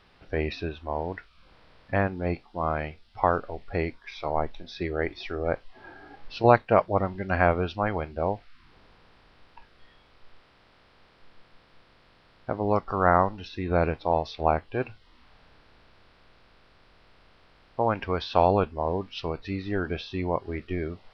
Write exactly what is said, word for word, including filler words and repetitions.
faces mode and make my part opaque so I can see right through it. Select up what I'm going to have as my window. Have a look around to see that it's all selected. Go into a solid mode so it's easier to see what we do.